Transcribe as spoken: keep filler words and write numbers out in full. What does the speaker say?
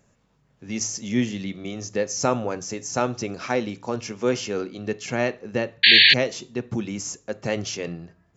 This usually means that someone said something highly controversial in the thread that may catch the police's attention.